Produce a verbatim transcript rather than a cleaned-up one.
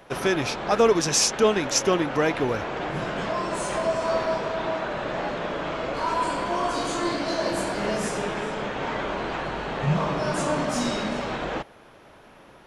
The finish. I thought it was a stunning, stunning breakaway.